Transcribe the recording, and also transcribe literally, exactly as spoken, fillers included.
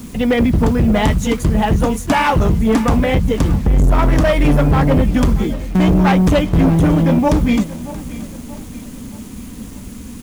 The man be pulling magics and has his own style of being romantic. Sorry ladies, I'm not gonna do the thing like take you to the movies.